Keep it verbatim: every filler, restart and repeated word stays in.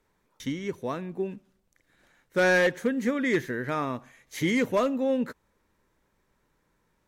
齐桓公。在春秋历史上，齐桓公